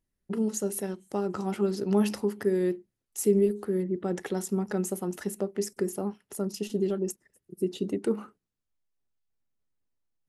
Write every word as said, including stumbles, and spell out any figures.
Bon, ça sert pas à grand-chose. Moi, je trouve que c'est mieux que j'ai pas de classement comme ça, ça me stresse pas plus que ça. Ça me suffit déjà le stress des études et tout.